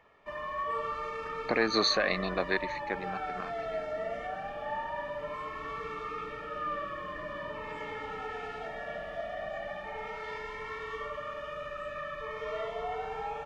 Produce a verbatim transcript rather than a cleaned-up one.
Preso sei nella verifica di matematica.